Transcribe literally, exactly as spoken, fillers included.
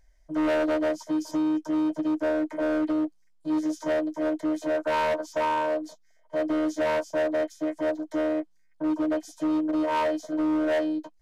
The alien S V C three barcode uses telemetry to survive the signs, and is also an extra filter with an extremely high slew rate.